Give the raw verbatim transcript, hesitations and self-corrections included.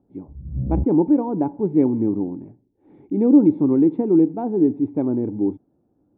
Partiamo però da cos'è un neurone. I neuroni sono le cellule base del sistema nervoso.